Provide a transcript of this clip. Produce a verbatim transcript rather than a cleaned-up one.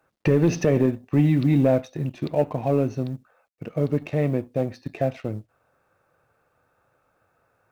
Devastated, Bree relapsed into alcoholism but overcame it thanks to Catherine.